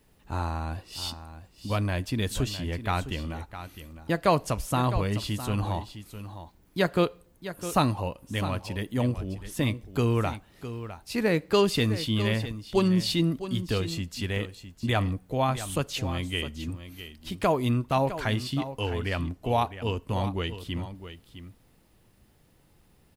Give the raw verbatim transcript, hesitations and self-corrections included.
啊，原来这个出世的家庭啦，也到十三岁的时阵吼，也个送予另外一个养父姓高啦。这个高先生呢，本身伊就是一个念歌说唱的艺人，去到因兜开始学念歌、学弹乐器。